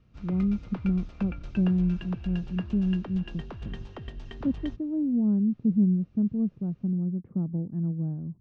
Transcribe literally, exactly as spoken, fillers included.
One could not help staring at her and feeling anxious, particularly one to whom the simplest lesson was a trouble and a woe.